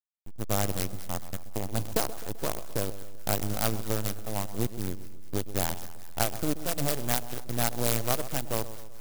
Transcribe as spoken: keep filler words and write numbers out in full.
providing a concept for myself as well. So, uh, you know, I was learning along with you with that. Uh, so we plan ahead in that, in that way. A lot of times I'll